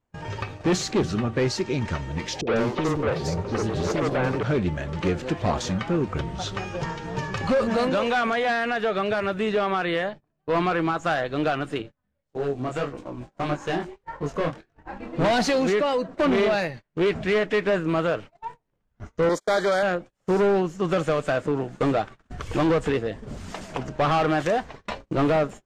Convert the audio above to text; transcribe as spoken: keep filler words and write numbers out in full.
This gives them a basic income in exchange for the blessings that holy men give to passing pilgrims. Ganga मैया है ना, जो गंगा नदी जो हमारी है वो हमारी माता है, गंगा नदी वो मदर समझते हैं उसको, वहाँ से उसका उत्पन्न हुआ है, we treat it as mother. तो उसका जो है शुरू उधर से होता है, शुरू गंगा गंगोत्री से, पहाड़ में से गंगा